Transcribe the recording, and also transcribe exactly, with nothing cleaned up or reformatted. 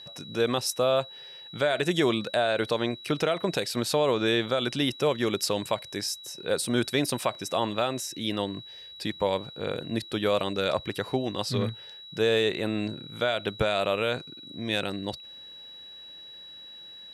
Det mesta värdet i guld är utav en kulturell kontext, som vi sa då. Det är väldigt lite av guldet som faktiskt som utvinns som faktiskt används i någon typ av eh, nyttogörande applikation. Alltså mm. det är en värdebärare mer än något.